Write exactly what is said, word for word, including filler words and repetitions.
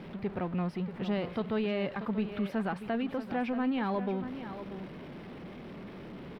tie prognózy? Že toto je, akoby tu sa zastaví to strážovanie, alebo...